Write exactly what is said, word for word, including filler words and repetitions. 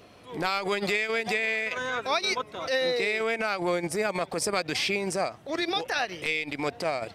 Nago njewe nje njewe nago nzi amakosa badushinza uri motari eh ndi motari